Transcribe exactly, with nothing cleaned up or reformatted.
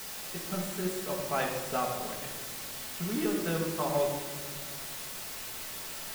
It consists of five subways. Three of them are also